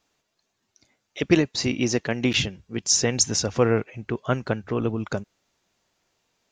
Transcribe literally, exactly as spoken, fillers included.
Epilepsy is a condition which sends the sufferer into uncontrollable convulsions.